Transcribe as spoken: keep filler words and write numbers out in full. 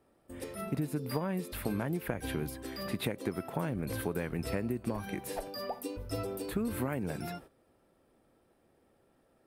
It is advised for manufacturers to check the requirements for their intended markets. TÜV Rheinland.